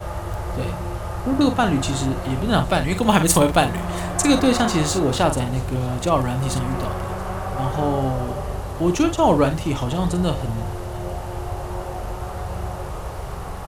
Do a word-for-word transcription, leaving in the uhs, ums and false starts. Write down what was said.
对，那这个伴侣其实也不是讲伴侣，因为根本还没成为伴侣。这个对象其实是我下载那个交友软体上遇到的，然后我觉得交友软体好像真的很